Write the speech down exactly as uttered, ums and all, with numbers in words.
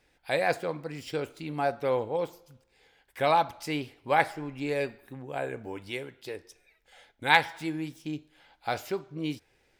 A ja som prišiel s tým a to host, chlapci, vašu dievku alebo dievčat, navštíviť a sukniť